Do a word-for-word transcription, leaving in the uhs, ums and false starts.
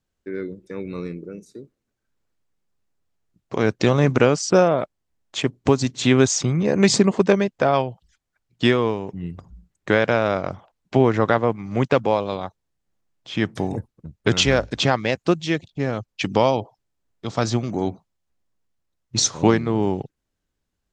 Você tem alguma lembrança aí? Pô, eu tenho lembrança, tipo, positiva, assim, é no ensino fundamental, que eu, Hum. que eu era, pô, eu jogava muita bola lá. Tipo, eu tinha, Aham. eu tinha a meta, todo dia que tinha futebol, eu fazia um gol. Isso foi Ó, no,